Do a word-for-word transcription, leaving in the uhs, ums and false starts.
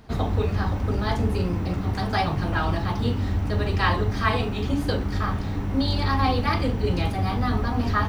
ขอบคุณค่ะขอบคุณมากจริงๆเป็นความตั้งใจของทางเรานะคะที่จะบริการลูกค้าอย่างดีที่สุดค่ะมีอะไรด้านอื่นๆอยากจะแนะนำบ้างไหมคะ